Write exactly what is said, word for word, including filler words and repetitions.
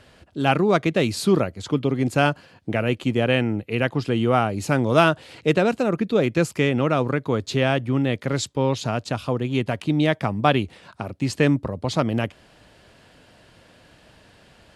Larruak eta izurrak eskulturgintza garaikidearen erakusleioa izango da, eta bertan aurkitu daitezke Nora Aurreko Etxea, June Crespo, Sahatxa Jauregi eta Kimia Kanbari, artisten proposamenak.